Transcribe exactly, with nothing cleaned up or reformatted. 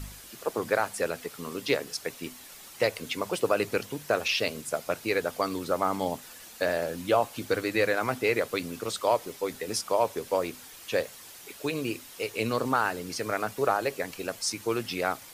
proprio grazie alla tecnologia, agli aspetti tecnici, ma questo vale per tutta la scienza, a partire da quando usavamo eh, gli occhi per vedere la materia, poi il microscopio, poi il telescopio, poi, cioè, e quindi è, è normale, mi sembra naturale che anche la psicologia